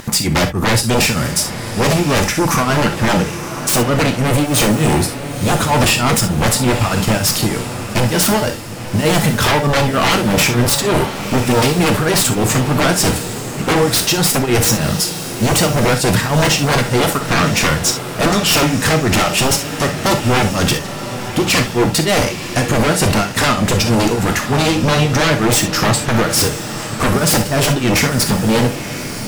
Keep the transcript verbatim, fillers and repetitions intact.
To you by Progressive Insurance. Whether you love true crime or comedy, celebrity interviews or news, you call the shots on what's in your podcast queue. And guess what? Now you can call them on your auto insurance too, with the Name Your Price tool from Progressive. It works just the way it sounds. You tell Progressive how much you want to pay for car insurance, and they'll show you coverage options that fit your budget. Get your quote today at Progressive dot com to join the over twenty-eight million drivers who trust Progressive. Progressive Casualty Insurance Company and